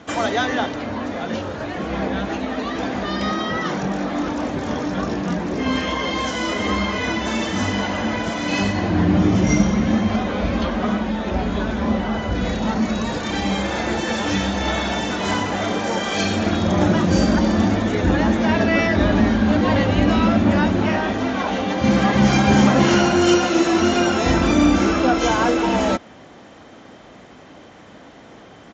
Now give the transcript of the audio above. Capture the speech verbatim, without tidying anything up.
Por allá, mira.